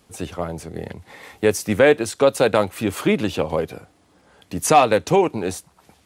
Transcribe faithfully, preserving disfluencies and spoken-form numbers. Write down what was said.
sich reinzugehen. Jetzt, die Welt ist Gott sei Dank viel friedlicher heute. Die Zahl der Toten ist